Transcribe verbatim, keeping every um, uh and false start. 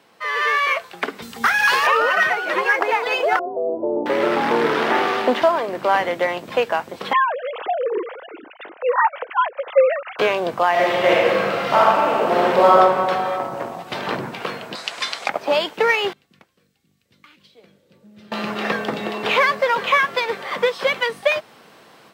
Controlling the glider during takeoff is challenging. Steering the glider into Take three. Action. Captain, oh Captain, the ship is sinking.